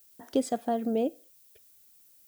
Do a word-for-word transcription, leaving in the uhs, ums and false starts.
کے سفر میں